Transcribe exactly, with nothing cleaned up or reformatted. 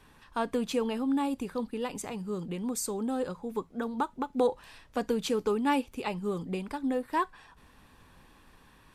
À, từ chiều ngày hôm nay thì không khí lạnh sẽ ảnh hưởng đến một số nơi ở khu vực Đông Bắc Bắc Bộ và từ chiều tối nay thì ảnh hưởng đến các nơi khác.